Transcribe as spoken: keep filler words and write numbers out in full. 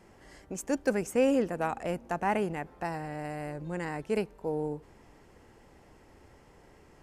Mistõttu võiks eeldada, et ta pärineb mõne kiriku